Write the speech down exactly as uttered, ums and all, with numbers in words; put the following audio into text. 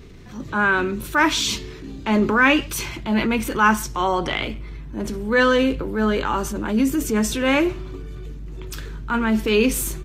um, fresh and bright, and it makes it last all day. That's really, really awesome. I used this yesterday on my face